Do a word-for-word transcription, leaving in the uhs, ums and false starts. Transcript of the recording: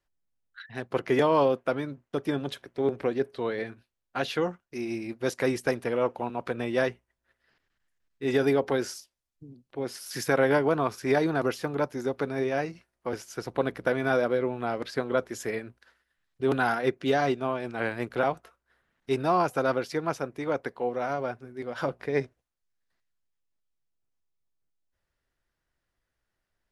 Porque yo también no tiene mucho que tuve un proyecto en Azure y ves que ahí está integrado con OpenAI. Y yo digo, pues, pues si se regala, bueno, si hay una versión gratis de OpenAI, pues se supone que también ha de haber una versión gratis en, de una A P I, ¿no? En, en cloud. Y no, hasta la versión más antigua te cobraban. Y digo, ah, ok.